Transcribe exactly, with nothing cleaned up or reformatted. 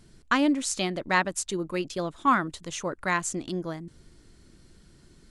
I understand that rabbits do a great deal of harm to the short grass in England.